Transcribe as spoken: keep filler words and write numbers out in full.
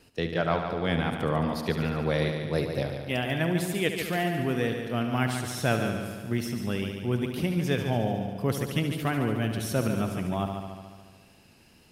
they got out the win after almost giving it away late there. Yeah, and then we see a trend with it on March the seventh recently with the Kings at home. Of course, the Kings trying to avenge a seven to nothing loss.